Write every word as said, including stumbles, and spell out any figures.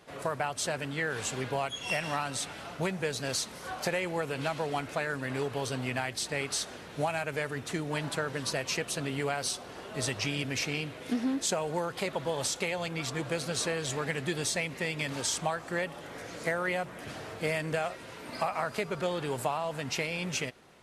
For about seven years, we bought Enron's wind business. Today, we're the number one player in renewables in the United States. One out of every two wind turbines that ships in the U S is a G E machine. Mm-hmm. So we're capable of scaling these new businesses. We're going to do the same thing in the smart grid area. And uh, our capability to evolve and change.